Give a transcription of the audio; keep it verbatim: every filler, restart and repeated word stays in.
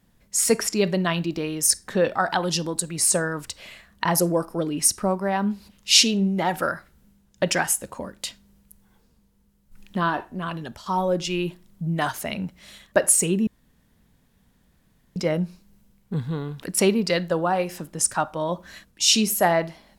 sixty of the ninety days could are eligible to be served as a work release program. She never addressed the court. Not, not an apology, nothing. But Sadie did. Mm-hmm. But Sadie did, the wife of this couple. She said